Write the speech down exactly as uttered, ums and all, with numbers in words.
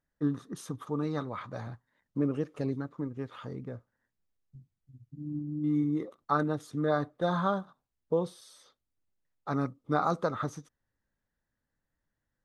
ال- السيمفونية لوحدها، من غير كلمات، من غير حاجة. دي أنا سمعتها. بص، أنا اتنقلت، أنا حسيت